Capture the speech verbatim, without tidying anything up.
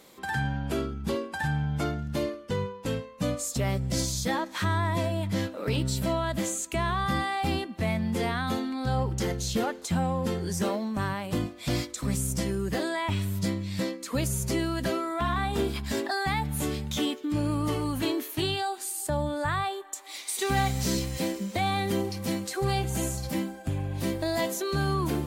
Stretch up high, reach for the sky. Bend down low, touch your toes, oh my. Twist to the left, twist to the right. Let's keep moving, feel so light. Stretch, bend, twist. Let's move